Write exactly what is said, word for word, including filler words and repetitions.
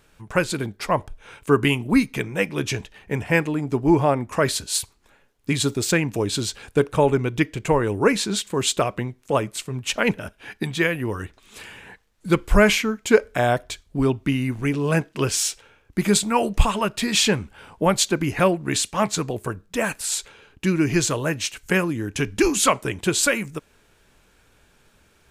President Trump for being weak and negligent in handling the Wuhan crisis. These are the same voices that called him a dictatorial racist for stopping flights from China in January. The pressure to act will be relentless because no politician wants to be held responsible for deaths due to his alleged failure to do something to save the